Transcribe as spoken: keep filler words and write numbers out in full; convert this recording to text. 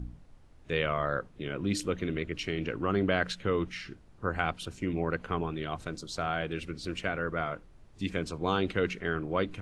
They are, you know, at least looking to make a change at running backs coach, perhaps a few more to come on the offensive side. There's been some chatter about defensive line coach Aaron White